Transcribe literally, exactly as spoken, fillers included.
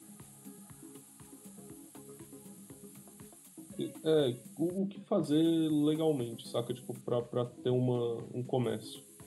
É, o o que fazer legalmente, saca? Tipo, pra pra ter uma um comércio.